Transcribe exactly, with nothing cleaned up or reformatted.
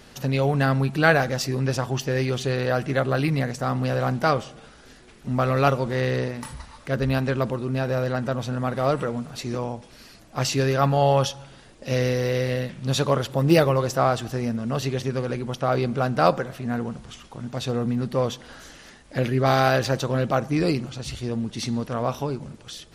Hemos tenido una muy clara, que ha sido un desajuste de ellos eh, al tirar la línea, que estaban muy adelantados. Un balón largo que, que ha tenido Andrés la oportunidad de adelantarnos en el marcador, pero bueno, ha sido, ha sido digamos, eh, no se correspondía con lo que estaba sucediendo, ¿no? Sí que es cierto que el equipo estaba bien plantado, pero al final, bueno, pues con el paso de los minutos el rival se ha hecho con el partido y nos ha exigido muchísimo trabajo y bueno, pues